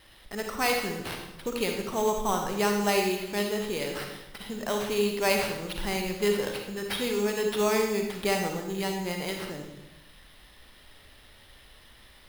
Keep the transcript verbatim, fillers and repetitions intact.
An acquaintance took him to call upon a young lady friend of his, to whom Elsie Grayson was paying a visit, and the two were in the drawing room together when the young men entered.